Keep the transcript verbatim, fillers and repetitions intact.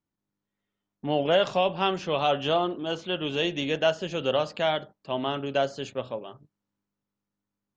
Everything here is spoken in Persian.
موقع خواب هم شوهرجان مثل روزای دیگه دستشو دراز کرد تا من رو دستش بخوابم.